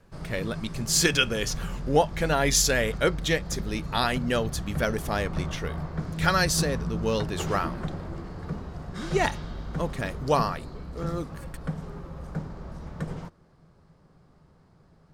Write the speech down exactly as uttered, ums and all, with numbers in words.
Okay, let me consider this. What can I say objectively I know to be verifiably true? Can I say that the world is round? Yeah. Okay, why? Uh,